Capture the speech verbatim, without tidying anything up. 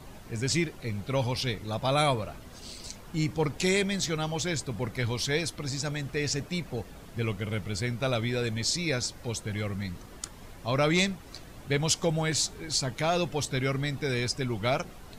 Es decir, entró José, la palabra. ¿Y por qué mencionamos esto? Porque José es precisamente ese tipo de lo que representa la vida de Mesías posteriormente. Ahora bien, vemos cómo es sacado posteriormente de este lugar